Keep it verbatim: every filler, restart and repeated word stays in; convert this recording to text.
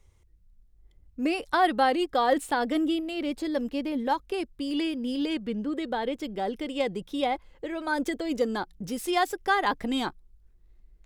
में हर बारी कार्ल सागन गी न्हेरे च लमके दे लौह्के पीले नीले बिंदु दे बारे च गल्ल करियै दिक्खियै रोमांचत होई जन्नां जिस्सी अस घर आखने आं।